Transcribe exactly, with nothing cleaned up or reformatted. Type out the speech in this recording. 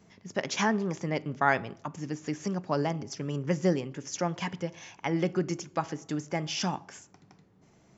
Despite a challenging Senate environment, observers say Singapore lenders remain resilient with strong capital and liquidity buffers to withstand shocks.